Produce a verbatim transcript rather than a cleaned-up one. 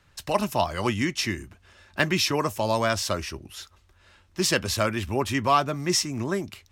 Spotify or YouTube, and be sure to follow our socials. This episode is brought to you by The Missing Link,